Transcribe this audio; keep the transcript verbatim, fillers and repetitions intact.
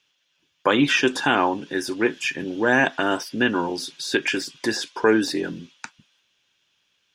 Baisha Town is rich in rare earth minerals such as dysprosium.